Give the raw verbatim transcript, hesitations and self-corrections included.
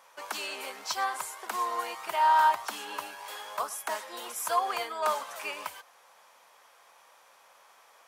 Jen čas tvůj krátí, ostatní jsou jen loutky.